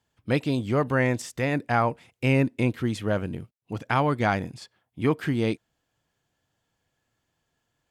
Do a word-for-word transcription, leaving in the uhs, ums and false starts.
making your brand stand out and increase revenue. With our guidance, you'll create